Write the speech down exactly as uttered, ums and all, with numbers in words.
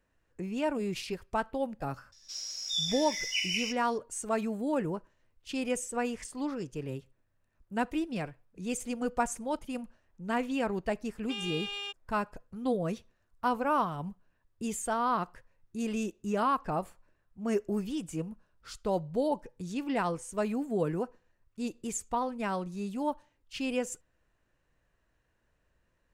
верующих потомках Бог являл свою волю через своих служителей. Например, если мы посмотрим на веру таких людей, как Ной, Авраам, Исаак или Иаков, мы увидим, что Бог являл свою волю и исполнял ее через